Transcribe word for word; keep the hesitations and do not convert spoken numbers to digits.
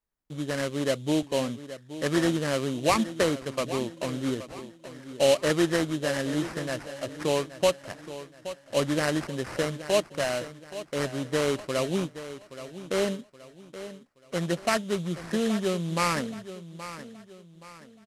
You're going to read a book on, every day you're going to read one page of a book on leadership. Or every day you're going to listen to a, a short podcast. Or you're going to listen to the same podcast every day for a week. And, and the fact that you fill your mind